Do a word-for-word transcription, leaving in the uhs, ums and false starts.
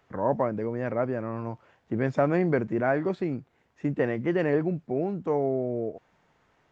ropa, vender comida rápida, no, no, no. Estoy pensando en invertir algo sin, sin tener que tener algún punto o,